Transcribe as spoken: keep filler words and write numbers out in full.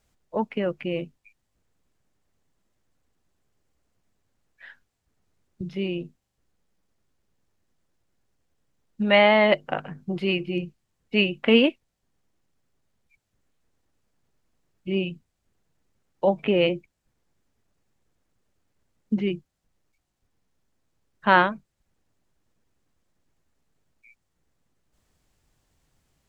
Okay okay. जी। मैं अ, जी जी जी कहिए। जी। Okay. जी। हाँ।